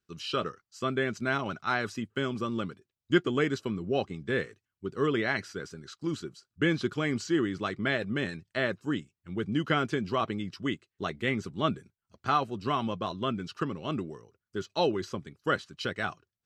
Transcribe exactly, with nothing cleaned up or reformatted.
of Shudder, Sundance Now, and I F C Films Unlimited. Get the latest from The Walking Dead, with early access and exclusives. Binge acclaimed series like Mad Men, ad-free, and with new content dropping each week, like Gangs of London, a powerful drama about London's criminal underworld. There's always something fresh to check out.